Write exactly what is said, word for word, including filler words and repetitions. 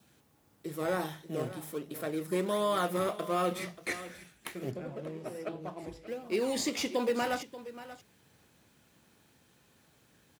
Et voilà, donc il, faut, il fallait vraiment avoir, avoir du... Et où c'est que je suis tombée malade?